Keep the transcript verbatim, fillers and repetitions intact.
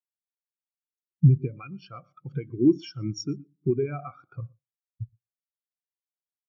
Mit der Mannschaft auf der Großschanze wurde er Achter.